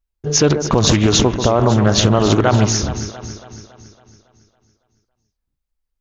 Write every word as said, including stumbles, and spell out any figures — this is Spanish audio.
Setzer consiguió su octava nominación a los Grammys.